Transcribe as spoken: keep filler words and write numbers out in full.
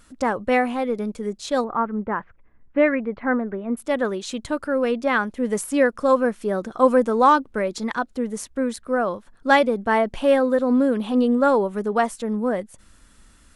out bareheaded into the chill autumn dusk. Very determinedly and steadily she took her way down through the sere clover field, over the log bridge and up through the spruce grove, lighted by a pale little moon hanging low over the western woods.